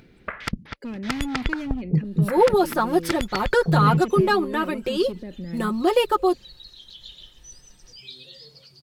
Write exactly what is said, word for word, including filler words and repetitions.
నువ్వు ఓ సంవత్సరం పాటు తాగకుండా ఉన్నావంటే నమ్మలేకపో